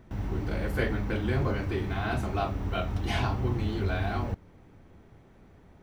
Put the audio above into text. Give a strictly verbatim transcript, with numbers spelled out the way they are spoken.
แต่เอฟเฟกต์มันเป็นเรื่องปกตินะสำหรับแบบยาพวกนี้อยู่แล้ว